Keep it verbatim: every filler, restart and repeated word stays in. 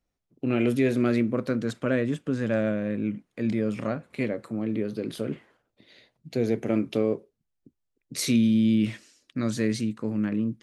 Uno de los dioses más importantes para ellos, pues era el, el dios Ra, que era como el dios del sol. Entonces, de pronto, si, no sé, si cojo una linterna